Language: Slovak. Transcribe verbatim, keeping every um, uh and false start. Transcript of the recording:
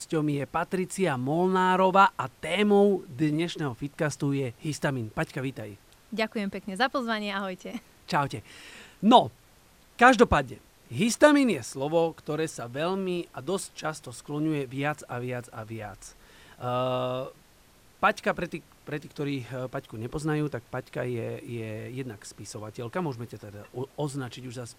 je Patricia Molnárova a témou dnešného Fitcastu je histamín. Paťka, vítaj. Ďakujem pekne za pozvanie, ahojte. Čaute. No, každopádne, histamín je slovo, ktoré sa veľmi a dosť často skloňuje viac a viac a viac. Uh, Paťka, pre tých, pre tých, ktorí Paťku nepoznajú, tak Paťka je, je jednak spisovateľka, môžeme ťa teda označiť už za